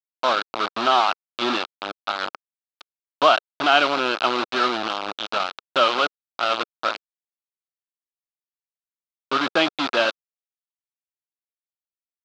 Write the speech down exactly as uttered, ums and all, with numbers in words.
part was not in it entirely. But, and I don't want to, I want to zero in on this done. So let's, uh, let's pray. Lord, we thank you that